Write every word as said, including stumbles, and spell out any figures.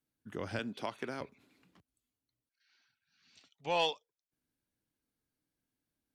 go ahead and talk it out. Well,